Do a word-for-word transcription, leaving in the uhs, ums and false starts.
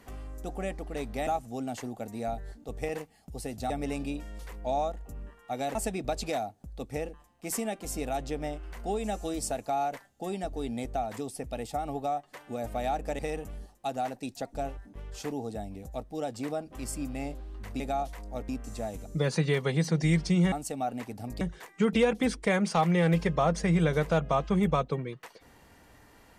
टुकड़े टुकड़े गैर बोलना शुरू कर दिया तो फिर उसे जगह मिलेंगी, और अगर से भी बच गया तो फिर किसी न किसी राज्य में कोई ना कोई सरकार, कोई ना कोई नेता जो उससे परेशान होगा वो एफ आई आर करे, फिर अदालती चक्कर शुरू हो जाएंगे और पूरा जीवन इसी में बीतेगा और बीत जाएगा। वैसे ये वही सुधीर जी हैं जान से मारने की धमकी जो टी आर पी स्कैम सामने आने के बाद से ही लगातार बातों ही बातों में